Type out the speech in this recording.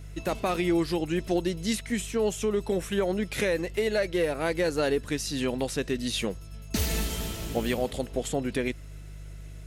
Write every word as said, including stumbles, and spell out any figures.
est à Paris aujourd'hui pour des discussions sur le conflit en Ukraine et la guerre à Gaza. Les précisions dans cette édition. Environ trente pour cent du territoire